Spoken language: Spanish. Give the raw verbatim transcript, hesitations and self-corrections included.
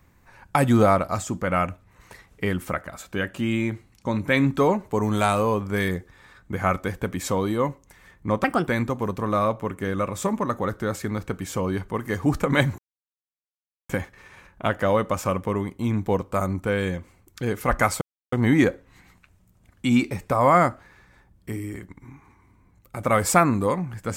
ayudar a superar el fracaso. Estoy aquí contento, por un lado, de dejarte este episodio. No tan contento, por otro lado, porque la razón por la cual estoy haciendo este episodio es porque justamente acabo de pasar por un importante eh, fracaso en mi vida. Y estaba eh, atravesando esta